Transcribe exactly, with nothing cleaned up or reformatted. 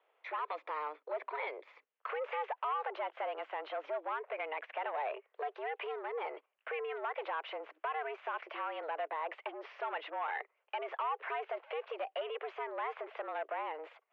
Travel style with Quince. Quince has all the jet-setting essentials you'll want for your next getaway, like European linen, premium luggage options, buttery soft Italian leather bags, and so much more. And is all priced at fifty to eighty percent less than similar brands.